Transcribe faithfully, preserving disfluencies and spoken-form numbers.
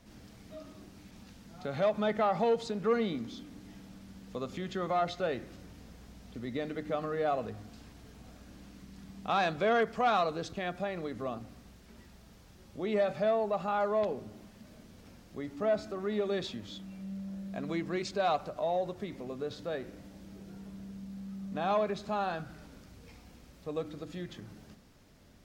to help make our hopes and dreams for the future of our state to begin to become a reality. I am very proud of this campaign we've run. We have held the high road. We've pressed the real issues, and we've reached out to all the people of this state. Now it is time to look to the future.